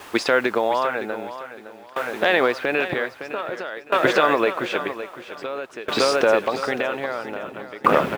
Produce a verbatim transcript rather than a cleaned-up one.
We started to go on, and then... Anyways, we ended up here. No, it's alright. We're still on the lake, we should be. So that's it. Just uh, bunkering down here on... Uh,